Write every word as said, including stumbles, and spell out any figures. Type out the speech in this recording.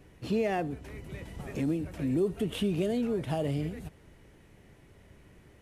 ये आप I mean लोग तो ठीक है ना जो उठा रहे हैं।